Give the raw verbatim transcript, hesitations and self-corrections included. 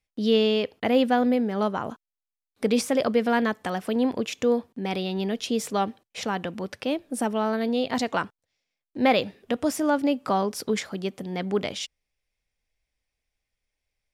ji Ray velmi miloval. Když Sally objevila na telefonním účtu Maryjenino číslo, šla do budky, zavolala na něj a řekla: Mary, do posilovny Golds už chodit nebudeš.